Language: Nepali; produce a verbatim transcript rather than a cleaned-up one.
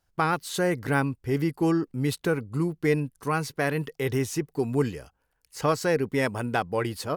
पाँच सय ग्राम Fevicol mister glue pain transparent एढेसिभको मूल्य छ सय रुपियाँभन्दा बढी छ?